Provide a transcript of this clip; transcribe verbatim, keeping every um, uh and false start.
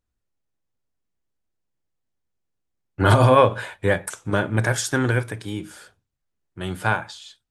اه، يعني ما, ما تعرفش تنام من غير تكييف. ما ينفعش.